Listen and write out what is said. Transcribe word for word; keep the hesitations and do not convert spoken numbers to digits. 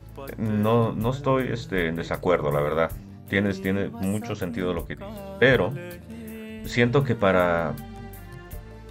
No, no estoy este, en desacuerdo, la verdad. Tienes, tiene mucho sentido lo que dices. Pero siento que para,